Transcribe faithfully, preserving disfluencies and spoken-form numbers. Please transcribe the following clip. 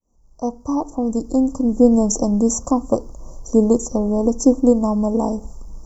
Apart from the inconvenience and discomfort, he leads a relatively normal life.